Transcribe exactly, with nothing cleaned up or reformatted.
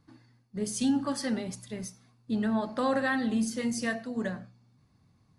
de cinco semestres y no otorgan licenciatura.